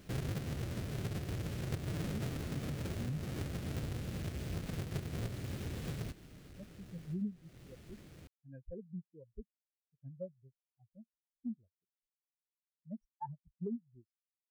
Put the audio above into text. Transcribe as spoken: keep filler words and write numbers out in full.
And I'll select these two objects to convert this as a simple object. Next, I have to place this